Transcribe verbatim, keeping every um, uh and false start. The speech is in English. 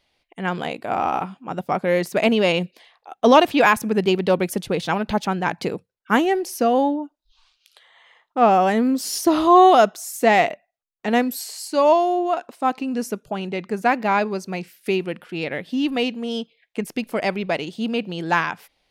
And I'm like, ah, oh, motherfuckers. But anyway, a lot of you asked me about the David Dobrik situation. I want to touch on that too. I am so, oh, I'm so upset. And I'm so fucking disappointed because that guy was my favorite creator. He made me, can speak for everybody. He made me laugh.